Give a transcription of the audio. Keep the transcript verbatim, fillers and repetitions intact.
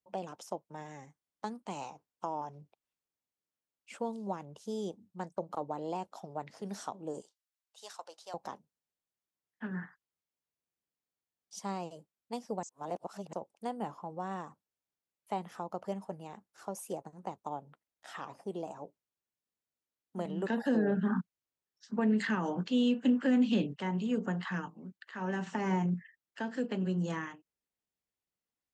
ไปรับศพมาตั้งแต่ตอน ช่วงวันที่มันตรงกับวันแรกของวันขึ้นเขาเลย ที่เขาไปเที่ยวกัน ค่ะ ใช่ นั่นคือวัน วันแรกเขาเคยเห็นศพ นั่นหมายความว่า แฟนเขากับเพื่อนคนเนี้ย เขาเสียตั้งแต่ตอนขาขึ้นแล้ว เหมือน หลุ ก็ ด คืโคอ้ ง ค่ะ บนเขาที่เพื่อน ๆ เห็นกันที่อยู่บนเขา เขาและแฟนก็คือเป็นวิญญาณ